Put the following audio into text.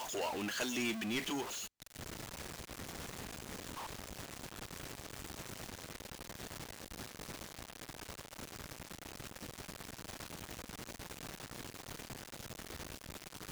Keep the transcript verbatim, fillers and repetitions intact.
ونخلي بنيته